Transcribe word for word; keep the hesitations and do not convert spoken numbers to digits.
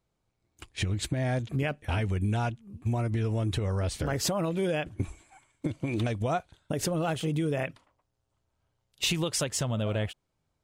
She looks mad. Yep. I would not want to be the one to arrest her. Like someone will do that. Like what? Like someone will actually do that. She looks like someone that would actually.